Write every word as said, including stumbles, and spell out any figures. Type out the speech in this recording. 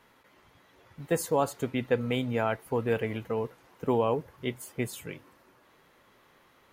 This was to be the main yard for the railroad throughout its history.